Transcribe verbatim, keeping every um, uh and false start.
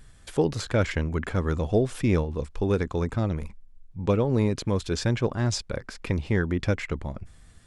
Full discussion would cover the whole field of political economy, but only its most essential aspects can here be touched upon.